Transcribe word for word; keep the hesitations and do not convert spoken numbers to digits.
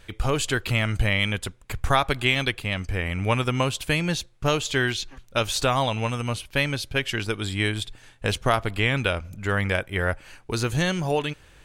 a poster campaign. It's a propaganda campaign. One of the most famous posters of Stalin, one of the most famous pictures that was used as propaganda during that era, was of him holding